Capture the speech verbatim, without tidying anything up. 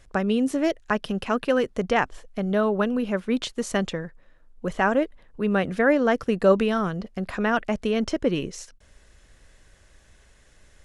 By means of it, I can calculate the depth and know when we have reached the center. Without it, we might very likely go beyond and come out at the antipodes.